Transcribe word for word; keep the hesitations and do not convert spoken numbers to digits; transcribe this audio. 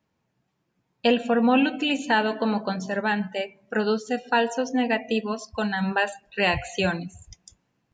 El formol utilizado como conservante produce falsos negativos con ambas reacciones.